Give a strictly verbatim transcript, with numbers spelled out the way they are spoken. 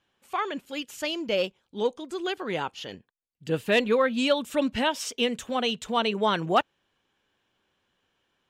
Farm and Fleet's same-day local delivery option. Defend your yield from pests in twenty twenty-one. What?